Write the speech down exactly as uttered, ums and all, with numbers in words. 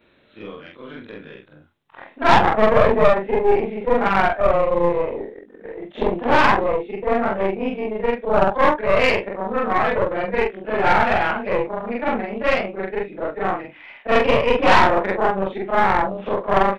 Eh, cosa intendete? Il sistema eh, centrale, il sistema dei vigili del fuoco che secondo noi dovrebbe tutelare anche economicamente in queste situazioni, perché è chiaro che quando si fa un soccorso